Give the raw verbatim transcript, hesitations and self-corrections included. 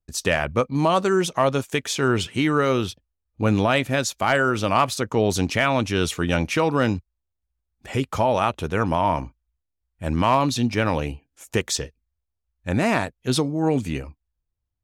It's dad. But mothers are the fixers, heroes. When life has fires and obstacles and challenges for young children, they call out to their mom. And moms, in generally, fix it. And that is a worldview.